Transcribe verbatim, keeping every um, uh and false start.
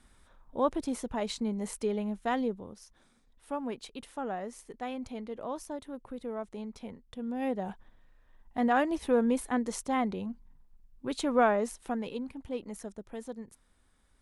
or participation in the stealing of valuables, from which it follows that they intended also to acquit her of the intent to murder, and only through a misunderstanding, which arose from the incompleteness of the President's